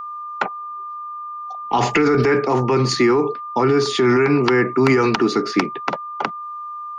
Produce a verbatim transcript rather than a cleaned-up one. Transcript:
After the death of Bunseo, all his children were too young to succeed.